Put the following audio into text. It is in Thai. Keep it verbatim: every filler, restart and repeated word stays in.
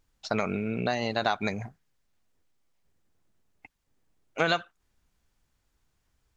สนุนได้ระดับหนึ่งครับเออแล้ว